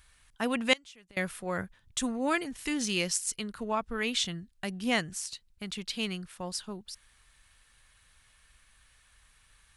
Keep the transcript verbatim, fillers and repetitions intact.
I would venture, therefore, to warn enthusiasts in cooperation against entertaining false hopes.